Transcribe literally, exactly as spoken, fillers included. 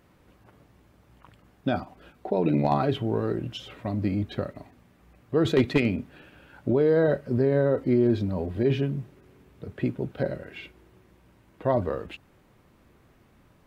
Now, quoting wise words from the Eternal. Verse eighteen, where there is no vision, the people perish. Proverbs